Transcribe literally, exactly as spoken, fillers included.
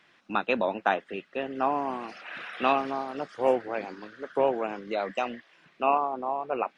mà cái bọn tài phiệt á, nó nó nó nó program nó program vào trong, nó nó nó lập